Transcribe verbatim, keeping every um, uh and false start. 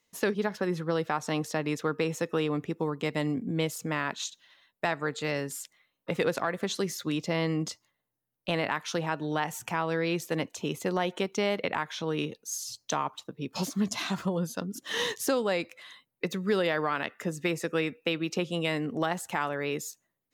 So he talks about these really fascinating studies where basically when people were given mismatched beverages, if it was artificially sweetened and it actually had less calories than it tasted like it did, it actually stopped the people's metabolisms. So like, it's really ironic because basically they'd be taking in less calories